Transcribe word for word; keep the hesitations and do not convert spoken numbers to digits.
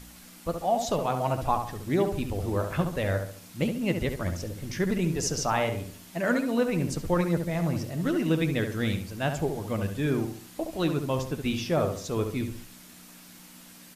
But also I want to talk to real people who are out there making a difference and contributing to society and earning a living and supporting their families and really living their dreams. And that's what we're going to do, hopefully, with most of these shows. So if you've